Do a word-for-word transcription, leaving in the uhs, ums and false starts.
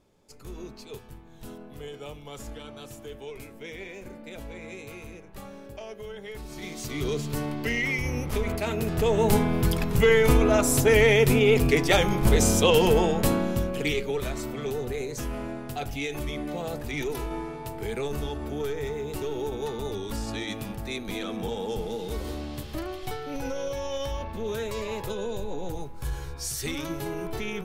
Escucho, me dan más ganas de volverte a ver. Hago ejercicios, pinto y canto, veo la serie que ya empezó, riego las flores aquí en mi patio, pero no puedo sin ti, mi amor. No puedo sin ti.